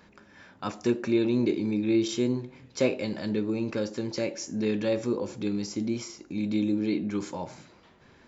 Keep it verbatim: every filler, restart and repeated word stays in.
after clearing the immigration check and undergoing customs checks the driver of the Mercedes deliberately drove off